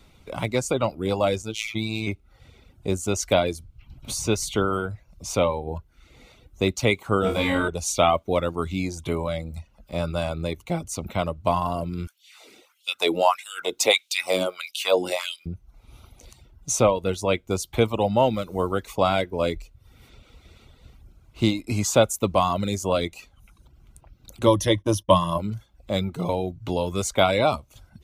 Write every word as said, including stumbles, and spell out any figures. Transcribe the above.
I guess they don't realize that she is this guy's sister, so they take her there to stop whatever he's doing, and then they've got some kind of bomb that they want her to take to him and kill him. So there's like this pivotal moment where Rick Flag, like, he he sets the bomb and he's like, go take this bomb and go blow this guy up.